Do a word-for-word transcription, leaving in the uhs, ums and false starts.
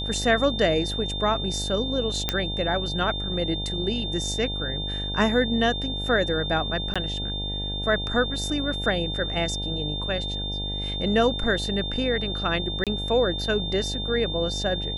For several days, which brought me so little strength that I was not permitted to leave the sick room, I heard nothing further about my punishment, for I purposely refrained from asking any questions, and no person appeared inclined to bring forward so disagreeable a subject.